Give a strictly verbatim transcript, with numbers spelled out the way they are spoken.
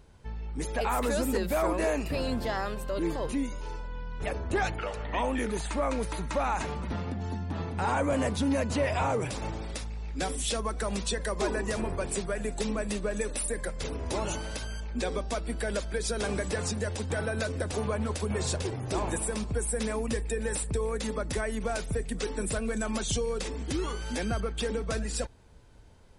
Mister Armor's in the building. Pain Jams dot com. You're dead. Only the strong will survive. Aaron and Junior J R. Nafushawa kamucheka baladi ya mabati bali kumbali bale kuseka. Ndaba papika la pressure langa jachi ya kutala lata kuwa no kulesha. The same person ya ule tele story bagayi ba feki beten sangwe na mashodi. Nganaba pielo balisha